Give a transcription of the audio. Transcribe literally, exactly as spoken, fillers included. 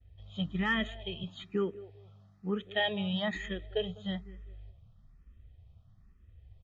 зегь раасҭа ицәгьоуп. Урҭ амҩа иаша кырӡа